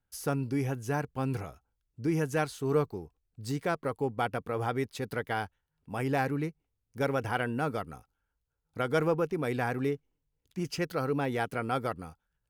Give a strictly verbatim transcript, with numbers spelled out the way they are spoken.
सन् दुई हजार पन्ध्र, दुई हजार सोह्रको जिका प्रकोपबाट प्रभावित क्षेत्रका महिलाहरूले गर्भधारण नगर्न र गर्भवती महिलाहरूले ती क्षेत्रहरूमा यात्रा नगर्न